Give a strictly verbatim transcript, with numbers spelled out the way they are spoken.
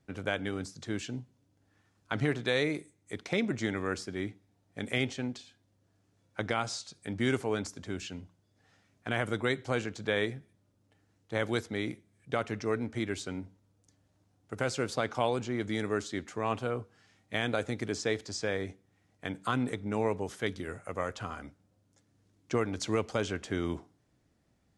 of that new institution. I'm here today at Cambridge University, an ancient, august, and beautiful institution. And I have the great pleasure today to have with me Doctor Jordan Peterson, professor of psychology of the University of Toronto, and I think it is safe to say, an unignorable figure of our time. Jordan, it's a real pleasure to